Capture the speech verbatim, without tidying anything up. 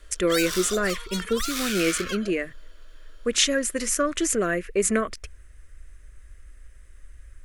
story of his life in forty-one years in India, which shows that a soldier's life is not